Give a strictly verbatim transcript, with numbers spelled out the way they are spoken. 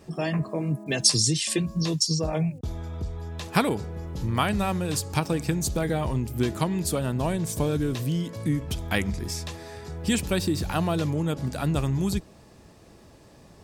reinkommt, mehr zu sich finden sozusagen. Hallo, mein Name ist Patrick Hinsberger und willkommen zu einer neuen Folge Wie übt eigentlich? Hier spreche ich einmal im Monat mit anderen Musikern